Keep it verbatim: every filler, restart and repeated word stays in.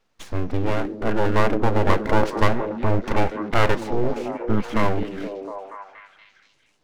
Descendía a lo largo de la costa entre Argos y Sauce.